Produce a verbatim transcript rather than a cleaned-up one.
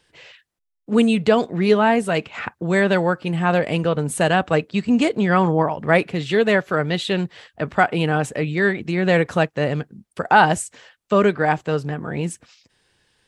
when you don't realize like where they're working, how they're angled and set up, like you can get in your own world, right? Because you're there for a mission, a pro, you know, you're, you're there to collect the, for us, photograph those memories.